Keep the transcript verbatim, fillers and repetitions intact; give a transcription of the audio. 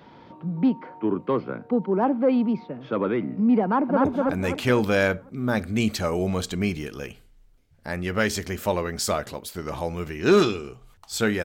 Vic. Tortosa. Popular d'Eivissa. Sabadell. Miramar de Barcelona. And they kill their Magneto almost immediately. And you're basically following Cyclops through the whole movie. Ugh! So yeah,